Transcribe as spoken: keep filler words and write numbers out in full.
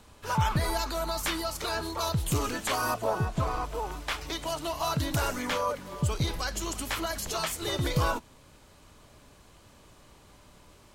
And they are gonna see us climb up to the top. It was no ordinary road, so if I choose to flex, just leave me on.